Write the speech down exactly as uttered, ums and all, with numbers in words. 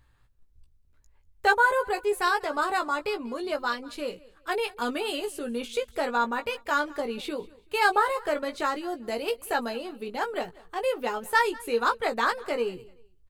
તમારો પ્રતિસાદ અમારા માટે મૂલ્યવાન છે, અને અમે એ સુનિશ્ચિત કરવા માટે કામ કરીશું કે અમારા કર્મચારીઓ દરેક સમયે વિનમ્ર અને વ્યાવસાયિક સેવા પ્રદાન કરે.